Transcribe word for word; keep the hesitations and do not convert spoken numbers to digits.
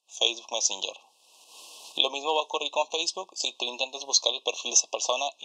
Facebook Messenger. Lo mismo va a ocurrir con Facebook si tú intentas buscar el perfil de esa persona